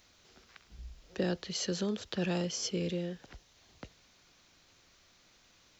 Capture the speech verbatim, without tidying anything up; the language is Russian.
пятый сезон вторая серия